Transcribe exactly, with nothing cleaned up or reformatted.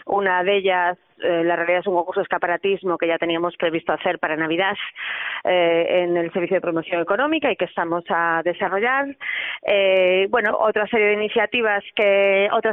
Una de ellas, eh, la realidad es un concurso de escaparatismo que ya teníamos previsto hacer para Navidad eh, en el Servicio de Promoción Económica y que estamos a desarrollar. Eh, bueno, otra serie de iniciativas que otras